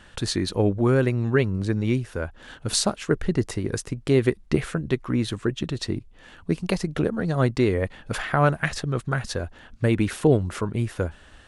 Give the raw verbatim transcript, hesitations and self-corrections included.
vortices or whirling rings in the ether of such rapidity as to give it different degrees of rigidity, we can get a glimmering idea of how an atom of matter may be formed from ether.